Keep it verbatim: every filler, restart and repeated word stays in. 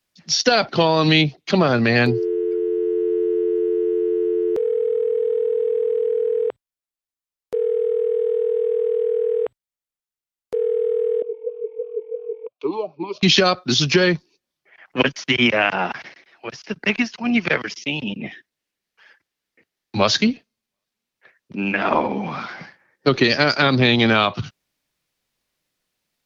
Stop calling me. Come on, man. Hello, Muskie Shop. This is Jay. What's the uh, what's the biggest one you've ever seen? Muskie? No. Okay, I- I'm hanging up.